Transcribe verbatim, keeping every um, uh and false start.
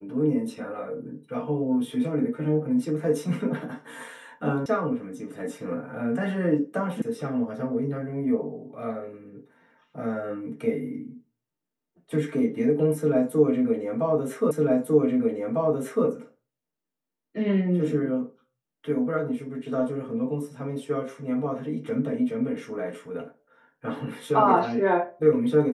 很多年前了，然后学校里的课程我可能记不太清了，呃，项目什么记不太清了，呃，但是当时的项目好像我印象中有，嗯嗯，给就是给别的公司来做这个年报的册子来做这个年报的册子的。就嗯。是对，我不知道你是不是知道，就是很多公司他们需要出年报，它是一整本一整本书来出的，然后我们需要给哦，它是。对，我们需要给